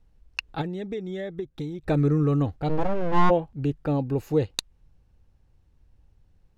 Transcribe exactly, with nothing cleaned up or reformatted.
Ania be nia be kei Kamerun lono, Kamerun lo be kan blofue.